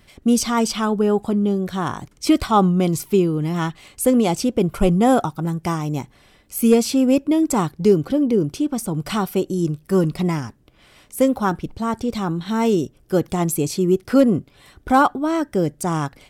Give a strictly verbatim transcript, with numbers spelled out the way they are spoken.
มีชายชาวเวลคนหนึ่งค่ะชื่อทอมเมนส์ฟิลด์นะคะซึ่งมีอาชีพเป็นเทรนเนอร์ออกกำลังกายเนี่ยเสียชีวิตเนื่องจากดื่มเครื่องดื่มที่ผสมคาเฟอีนเกินขนาดซึ่งความผิดพลาดที่ทำให้เกิดการเสียชีวิตขึ้นเพราะว่าเกิดจาก